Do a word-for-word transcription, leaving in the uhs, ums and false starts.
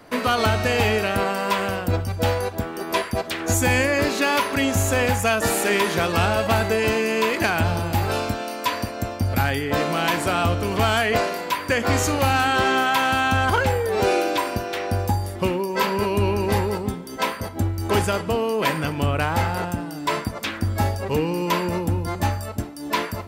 da ladeira. Seja princesa, seja lavadeira, pra ir mais alto vai ter que suar. Oh, coisa boa é namorar. Oh,